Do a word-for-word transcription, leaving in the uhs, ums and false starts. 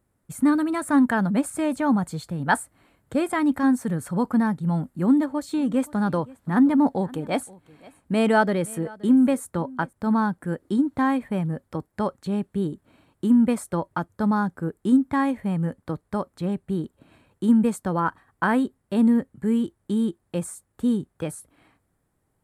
リスナーの皆さんからのメッセージをお待ちしています。経済に関する素朴な疑問、呼んでほしいゲストなど何でも OK です。メールアドレス インベスト アットマーク インターエフエム ドット ジェーピー インベスト アットマーク インターエフエム ドット ジェーピー インベストは アイエヌブイイーエスティー です。